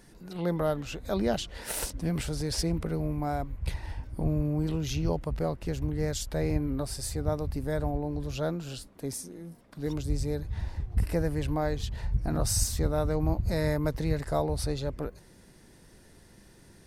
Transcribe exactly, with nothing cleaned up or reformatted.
Lembrarmos, aliás, devemos fazer sempre uma, um elogio ao papel que as mulheres têm na sociedade ou tiveram ao longo dos anos. Tem, podemos dizer que cada vez mais a nossa sociedade é, uma, é matriarcal, ou seja,